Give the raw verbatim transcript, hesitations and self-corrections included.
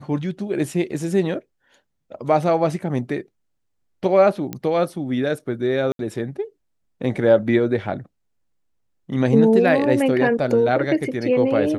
mejor youtuber, ese, ese señor, ha basado básicamente toda su, toda su vida después de adolescente en crear videos de Halo. Imagínate la, la No, me historia tan encantó larga porque que sí tiene como para eso. tiene,